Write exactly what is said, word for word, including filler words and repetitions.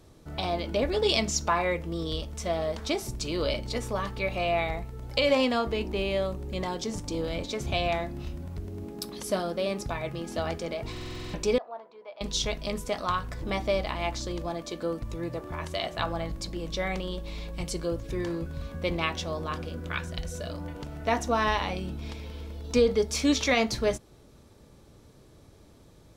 And they really inspired me to just do it. Just lock your hair. It ain't no big deal, you know, just do it. It's just hair. So they inspired me, so I did it. I didn't want to do the instant lock method. I actually wanted to go through the process. I wanted it to be a journey and to go through the natural locking process. So that's why I did the two strand twist.